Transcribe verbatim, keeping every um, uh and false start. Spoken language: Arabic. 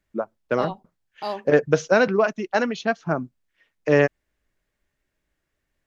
لا تمام. اه اه. آه، بس انا دلوقتي انا مش هفهم